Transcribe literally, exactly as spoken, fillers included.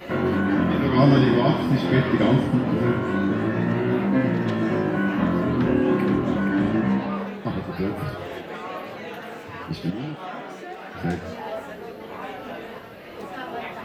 Sogar noch die Wachs ist die ganze Zeit. Ach, also dort. Ist der Mann?